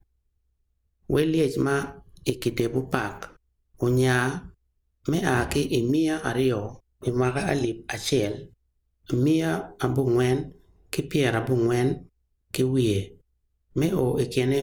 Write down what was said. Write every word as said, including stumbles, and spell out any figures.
Wel lyec ma i Kidebu Park onya me a ki i mia aryo i mwaka alip acel mia abongwen ki pyera abongwen ki wiye me o i kene